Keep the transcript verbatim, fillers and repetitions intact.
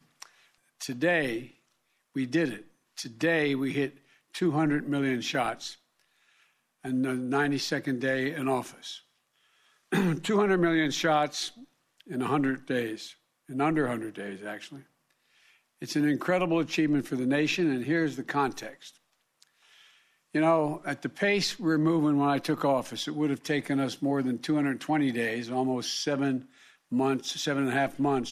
Today, we did it. Today, we hit two hundred million shots in the ninety-second day in office. two hundred million shots in one hundred days, in under one hundred days, actually. It's an incredible achievement for the nation, and here's the context. You know, at the pace we're moving when I took office, it would have taken us more than two hundred twenty days, almost seven months, seven and a half months,